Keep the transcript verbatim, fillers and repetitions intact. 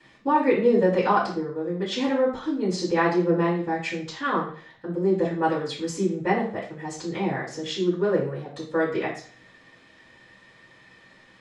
Margaret knew that they ought to be removing, but she had a repugnance to the idea of a manufacturing town and believed that her mother was receiving benefit from Heston Air, so she would willingly have deferred the ex